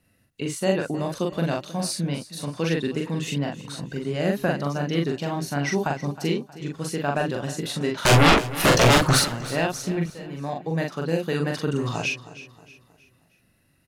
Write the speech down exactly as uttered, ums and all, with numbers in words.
et celle où l'entrepreneur transmet son projet de décompte final, donc son P D F, dans un délai de quarante-cinq jours à compter du procès-verbal de réception des travaux, fait avec ou sans réserve, simultanément au maître d'œuvre et au maître d'ouvrage.